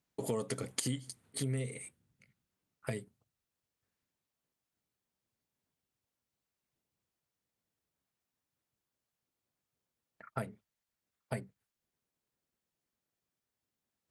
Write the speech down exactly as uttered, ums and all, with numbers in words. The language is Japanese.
ところとか、き、決め、はい。はい。はい。